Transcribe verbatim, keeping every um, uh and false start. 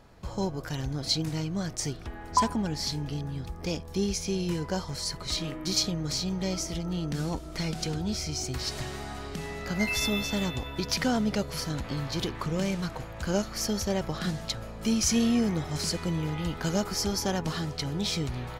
方部からの信頼も厚い。佐久丸信玄によって ディーシーユー が発足し、自身も信頼するニーナを隊長に推薦した。科学捜査ラボ、市川美香子さん演じる黒江真子、科学捜査ラボ班長。 ディーシーユー の発足により科学捜査ラボ班長に就任。